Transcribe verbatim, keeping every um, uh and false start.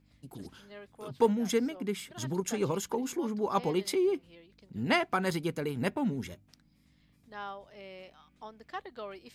Pomůže mi, když zburcuji horskou službu a policii? Ne, pane řediteli, nepomůže.